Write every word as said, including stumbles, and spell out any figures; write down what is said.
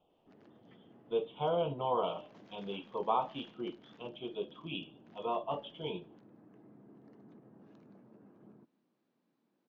The Terranora and the Kobaki Creeks enter the Tweed about upstream.